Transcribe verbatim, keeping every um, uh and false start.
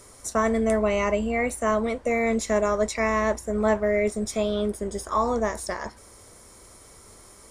finding their way out of here, so I went through and showed all the traps and levers and chains and just all of that stuff.